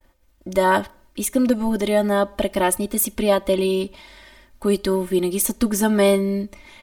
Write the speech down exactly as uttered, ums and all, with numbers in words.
Да, искам да благодаря на прекрасните си приятели, които винаги са тук за мен,